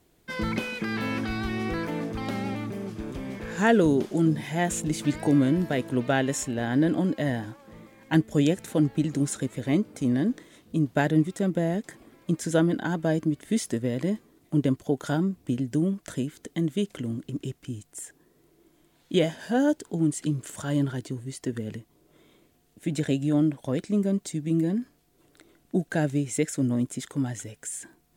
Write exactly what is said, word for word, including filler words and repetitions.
Hallo und herzlich willkommen bei Globales Lernen on Air, ein Projekt von Bildungsreferentinnen in Baden-Württemberg in Zusammenarbeit mit Wüstewelle und dem Programm Bildung trifft Entwicklung im E P I Z. Ihr hört uns im freien Radio Wüstewelle für die Region Reutlingen-Tübingen, U K W sechsundneunzig Komma sechs.